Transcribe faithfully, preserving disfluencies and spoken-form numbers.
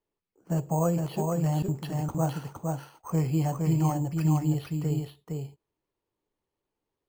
The boy the took boy them took to, them the cliff, to the cliff where he had where been, he on, had the been on the previous day. day.